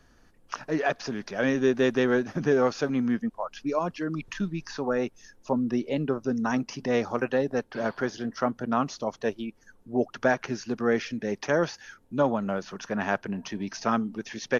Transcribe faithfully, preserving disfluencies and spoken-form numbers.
Absolutely. I mean, there, there, are, there are so many moving parts. We are, Jeremy, two weeks away from the end of the ninety-day holiday that uh, President Trump announced after he walked back his Liberation Day tariffs. No one knows what's going to happen in two weeks' time with respect